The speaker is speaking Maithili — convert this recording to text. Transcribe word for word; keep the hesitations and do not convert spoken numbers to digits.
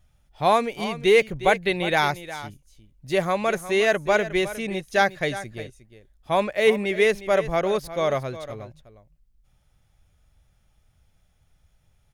हम ई देखि बड्ड निराश छी जे हमर शेयर बड़ बेसी नीचाँ खसि गेल। हम एहि निवेश पर भरोस कऽ रहल छलहुँ।